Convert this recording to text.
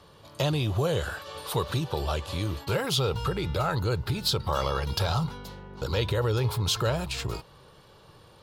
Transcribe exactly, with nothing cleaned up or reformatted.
Anywhere for people like you. There's a pretty darn good pizza parlor in town. They make everything from scratch with